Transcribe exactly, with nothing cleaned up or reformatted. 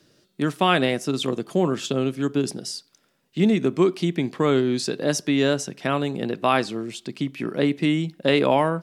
Your finances are the cornerstone of your business. You need the bookkeeping pros at S B S Accounting and Advisors to keep your A P, A R,